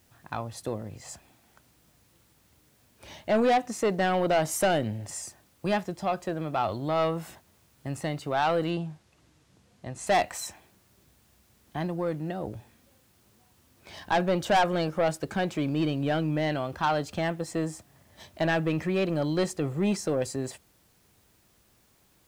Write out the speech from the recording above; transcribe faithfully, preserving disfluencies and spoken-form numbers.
our stories. And we have to sit down with our sons. We have to talk to them about love and sensuality and sex and the word no. I've been traveling across the country meeting young men on college campuses, and I've been creating a list of resources